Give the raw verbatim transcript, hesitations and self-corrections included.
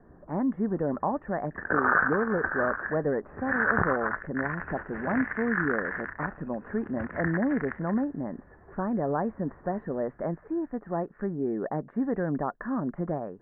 And Juvederm Ultra X three, your lip look, whether it's subtle or bold, can last up to one full year with optimal treatment and no additional maintenance. Find a licensed specialist and see if it's right for you at Juvederm dot com today.